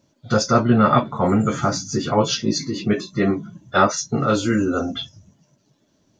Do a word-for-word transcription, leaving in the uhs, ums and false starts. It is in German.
Das Dubliner Abkommen befasst sich ausschließlich mit dem ersten Asylland.